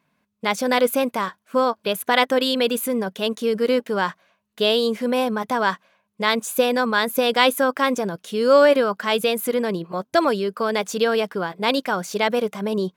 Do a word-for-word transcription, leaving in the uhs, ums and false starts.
ナショナルセンター・フォー・レスパラトリー・メディスンの研究グループは、原因不明または難治性の慢性外装患者の キューオーエル を改善するのに最も有効な治療薬は何かを調べるために、